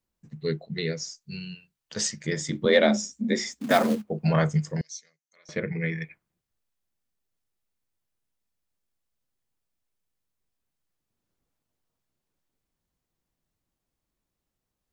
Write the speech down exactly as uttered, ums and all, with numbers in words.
tipo de comidas. Mm, así que si pudieras des- darme un poco más de información para hacerme una idea.